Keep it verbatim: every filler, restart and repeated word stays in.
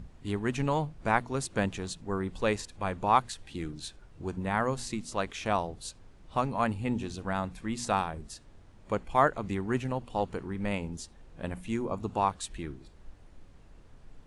The original backless benches were replaced by box pews with narrow seats like shelves, hung on hinges around three sides, but part of the original pulpit remains and a few of the box pews.